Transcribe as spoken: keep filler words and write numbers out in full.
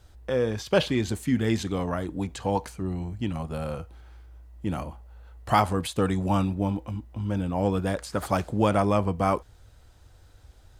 especially as a few days ago, right, we talked through, you know, the, you know, Proverbs thirty-one woman and all of that stuff. Like what I love about